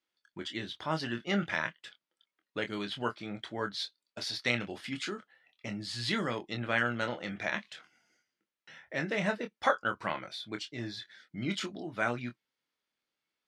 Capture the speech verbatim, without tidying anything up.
which is positive impact. LEGO is working towards a sustainable future and zero environmental impact. And they have a partner promise, which is mutual value